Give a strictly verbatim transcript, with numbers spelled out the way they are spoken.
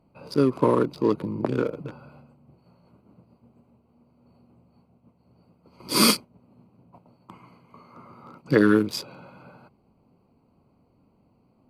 So far it's looking good. There's